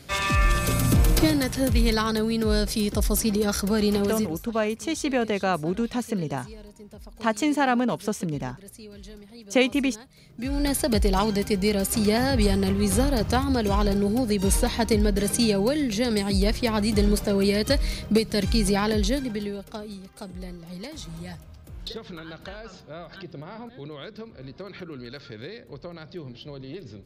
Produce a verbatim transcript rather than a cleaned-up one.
كانت هذه العناوين وفي تفاصيل أخبارنا. وزير 오토바이 칠십여 대가 모두 탔습니다. 다친 사람은 없었습니다. 제이티비씨 بمناسبة العودة الدراسية بأن الوزارة تعمل على النهوض بالصحة المدرسية والجامعية في عديد المستويات بالتركيز على الجانب الوقائي قبل العلاجية. شفنا النقاص حكيت معاهم ونوعدهم اللي تو نحلوا الملف هذا وتو نعطيوهم شنو اللي يلزم